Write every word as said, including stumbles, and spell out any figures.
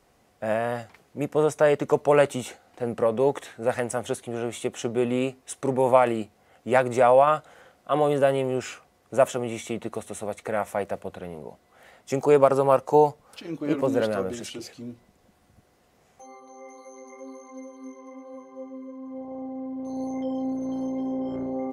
E, mi pozostaje tylko polecić ten produkt. Zachęcam wszystkim, żebyście przybyli, spróbowali jak działa, a moim zdaniem już zawsze będziecie chcieli tylko stosować Creafight'a po treningu. Dziękuję bardzo, Marku. Dziękuję i pozdrawiamy wszystkich. wszystkim.